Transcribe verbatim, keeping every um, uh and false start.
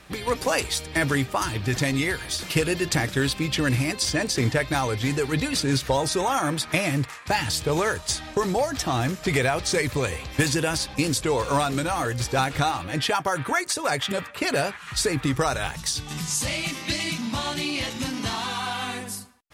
be replaced every five to ten years. Kidde detectors feature enhanced sensing technology that reduces false alarms and fast alerts for more time to get out safely. Visit us in-store or on Menards dot com and shop our great selection of Kidde safety products. Save big money at Menards.